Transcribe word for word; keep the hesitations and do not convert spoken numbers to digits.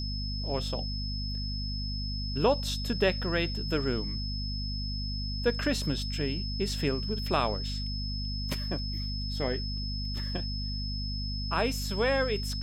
or song. Lots to decorate the room. The Christmas tree is filled with flowers. Sorry. I swear it's